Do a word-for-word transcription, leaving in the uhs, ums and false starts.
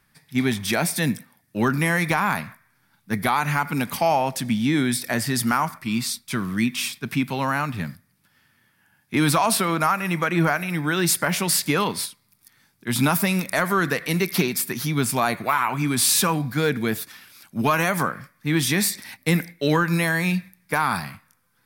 He was just an ordinary guy that God happened to call to be used as his mouthpiece to reach the people around him. He was also not anybody who had any really special skills. There's nothing ever that indicates that he was like, wow, he was so good with whatever. He was just an ordinary guy.